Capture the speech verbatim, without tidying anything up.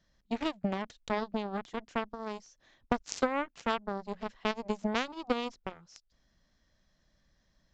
You have not told me what your trouble is, but sore trouble you have had these many days past."